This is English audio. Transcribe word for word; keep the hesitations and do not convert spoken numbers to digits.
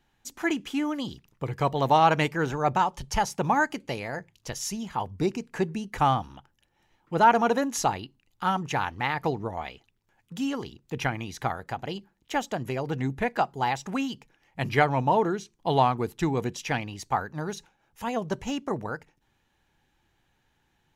It's pretty puny, but a couple of automakers are about to test the market there to see how big it could become. With Automotive Insight, I'm John McElroy. Geely, the Chinese car company, just unveiled a new pickup last week, and General Motors, along with two of its Chinese partners, filed the paperwork